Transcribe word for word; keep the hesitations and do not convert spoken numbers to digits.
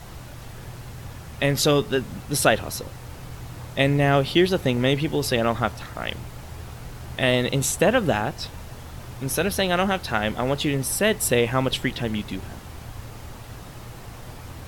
And so the the side hustle. And now here's the thing, many people say I don't have time. And instead of that, instead of saying I don't have time, I want you to instead say how much free time you do have.